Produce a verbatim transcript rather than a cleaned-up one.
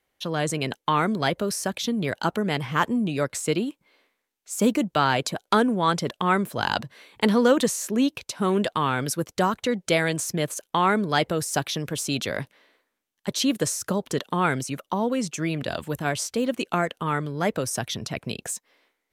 specializing in arm liposuction near Upper Manhattan, New York City? Say goodbye to unwanted arm flab and hello to sleek, toned arms with Doctor Darren Smith's arm liposuction procedure. Achieve the sculpted arms you've always dreamed of with our state-of-the-art arm liposuction techniques.